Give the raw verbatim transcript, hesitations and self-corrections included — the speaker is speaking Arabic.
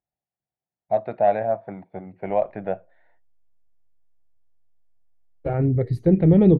حطت عليها في ال... في, ال... في الوقت ده. عن باكستان تماما.